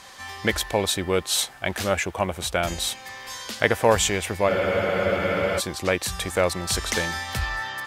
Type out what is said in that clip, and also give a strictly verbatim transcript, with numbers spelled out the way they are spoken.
mixed policy woods and commercial conifer stands. Agroforestry has provided since late two thousand sixteen.